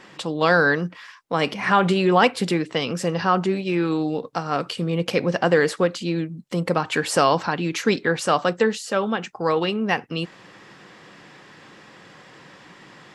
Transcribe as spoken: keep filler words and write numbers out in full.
to learn, like, how do you like to do things, and how do you uh, communicate with others? What do you think about yourself? How do you treat yourself? Like, there's so much growing that needs